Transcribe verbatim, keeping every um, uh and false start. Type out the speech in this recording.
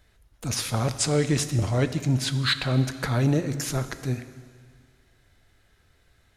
Das Fahrzeug ist im heutigen Zustand keine exakte